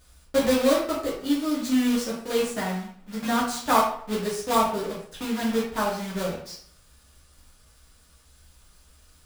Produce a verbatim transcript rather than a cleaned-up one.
But the work of the evil genius of Laysan did not stop with the slaughter of three hundred thousand birds.